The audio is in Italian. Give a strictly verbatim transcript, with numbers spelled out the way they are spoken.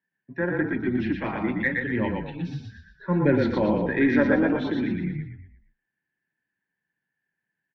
Interpreti principali Anthony Hopkins, Campbell Scott e Isabella Rossellini.